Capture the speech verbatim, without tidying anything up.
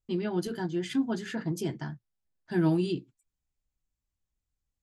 里面，我就感觉生活就是很简单，很容易。